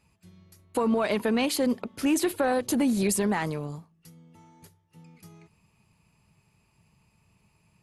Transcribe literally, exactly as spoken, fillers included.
For more information, please refer to the user manual.